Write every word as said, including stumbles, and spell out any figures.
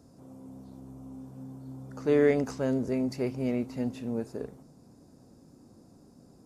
Clearing, cleansing, taking any tension with it.